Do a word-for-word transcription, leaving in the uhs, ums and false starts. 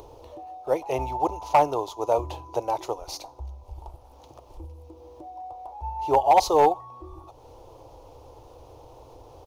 right? And you wouldn't find those without the naturalist. He will also